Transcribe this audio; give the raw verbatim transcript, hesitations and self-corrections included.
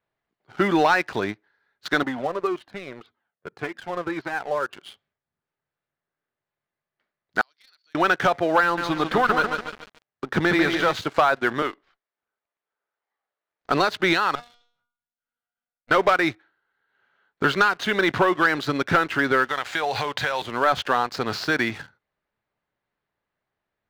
who likely is going to be one of those teams that takes one of these at-larges. Now, again, if they win a couple rounds in the tournament, the committee has justified their move. And let's be honest, nobody, there's not too many programs in the country that are going to fill hotels and restaurants in a city